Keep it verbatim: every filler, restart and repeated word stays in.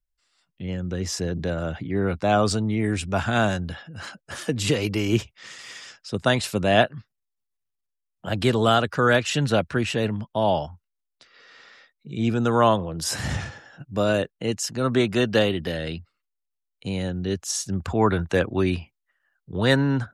And they said, uh, you're a thousand years behind, J D. So thanks for that. I get a lot of corrections. I appreciate them all, even the wrong ones. But it's going to be a good day today. And it's important that we win